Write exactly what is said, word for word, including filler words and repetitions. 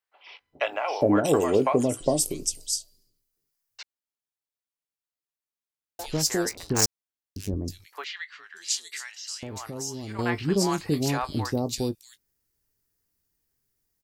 And now a word from our sponsors. sponsors. Stressful German. Pushy recruiters try to sell you on roles you don't actually want in job board.